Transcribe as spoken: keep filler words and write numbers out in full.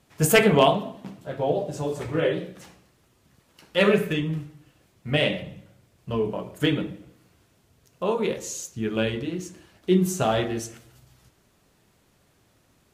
The second one I bought is also great. Everything men know about women. Oh yes, dear ladies, inside is